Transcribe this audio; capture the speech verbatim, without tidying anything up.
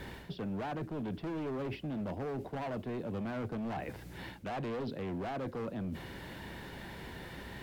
and radical deterioration in the whole quality of American life. That is a radical